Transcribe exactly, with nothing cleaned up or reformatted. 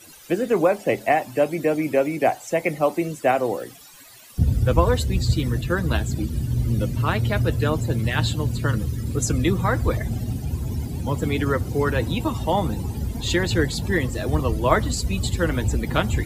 Visit their website at w w w dot second helpings dot org. The Baller Speech team returned last week from the Pi Kappa Delta National Tournament with some new hardware. Multimedia reporter Eva Hallman shares her experience at one of the largest speech tournaments in the country.